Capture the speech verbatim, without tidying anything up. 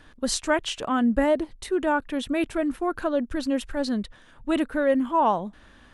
Was stretched on bed, two doctors, matron, four colored prisoners present, Whitaker in hall.